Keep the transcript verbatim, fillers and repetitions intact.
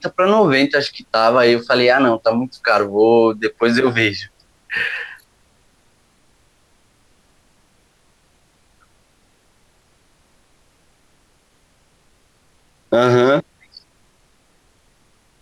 para noventa, acho que tava. Aí eu falei, ah, não, tá muito caro, vou, depois eu vejo. Aham.